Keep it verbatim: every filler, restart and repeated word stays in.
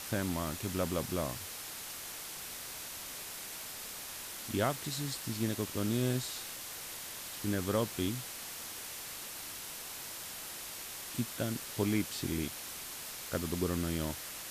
θέμα και μπλα μπλα μπλα. Η αύξηση στις γυναικοκτονίες στην Ευρώπη ήταν πολύ υψηλή κατά τον κορονοϊό.